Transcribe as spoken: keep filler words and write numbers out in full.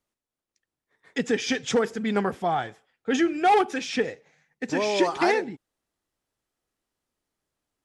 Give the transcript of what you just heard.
it's a shit choice to be number five because you know it's a shit. It's Bro, a shit candy.